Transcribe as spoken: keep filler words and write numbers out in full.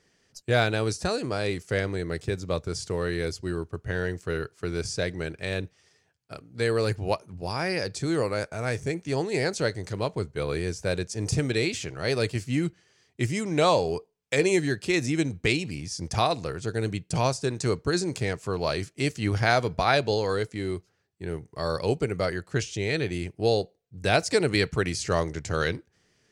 Yeah, and I was telling my family and my kids about this story as we were preparing for, for this segment, and uh, they were like, "What? Why a two-year-old?" And I think the only answer I can come up with, Billy, is that it's intimidation, right? Like if you if you know any of your kids, even babies and toddlers, are going to be tossed into a prison camp for life if you have a Bible or if you you know are open about your Christianity, well, that's going to be a pretty strong deterrent.